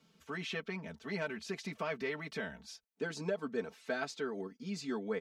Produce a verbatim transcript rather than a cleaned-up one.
Free shipping and three hundred sixty-five day returns. There's never been a faster or easier way